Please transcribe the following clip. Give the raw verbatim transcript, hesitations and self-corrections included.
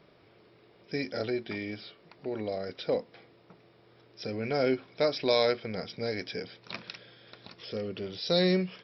the L E Ds will light up. So we know that's live and that's negative. So we do the same.